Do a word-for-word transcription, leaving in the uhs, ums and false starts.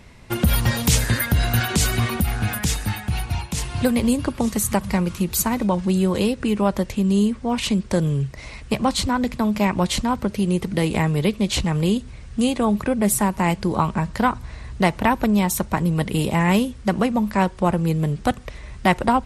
លោកអ្នកនាងកំពុងតែស្ដាប់កម្មវិធីផ្សាយរបស់ វី អូ เอ ពីរដ្ឋធានី Washington អ្នកបោះឆ្នោតនៅក្នុងការបោះឆ្នោតប្រធានាធិបតីអាមេរិកនៅឆ្នាំនេះងាយរងគ្រោះដោយសារតែតួអង្គអាក្រក់ដែលប្រើបញ្ញាសិប្បនិម្មិត เอ ไอ ដើម្បីបង្កើតព័ត៌មានមិនពិតដែលផ្ដល់